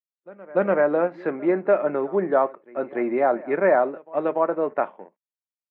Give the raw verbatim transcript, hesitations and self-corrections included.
La novel·la s'ambienta en algun lloc entre ideal i real a la vora del Tajo.